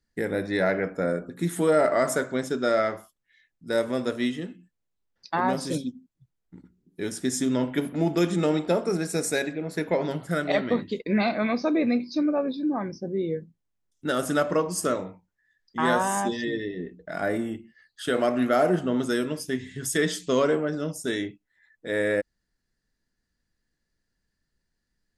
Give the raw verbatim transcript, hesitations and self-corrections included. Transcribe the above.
Que era de Agatha, que foi a, a sequência da, da WandaVision. Eu não Ah, sim. assisti, eu esqueci o nome, porque mudou de nome tantas vezes a série que eu não sei qual o nome que tá na É minha porque, mente. né? Eu não sabia nem que tinha mudado de nome, sabia? Não, assim, na produção. Ia Ah, sim. ser aí chamado de vários nomes, aí eu não sei. Eu sei a história, mas não sei.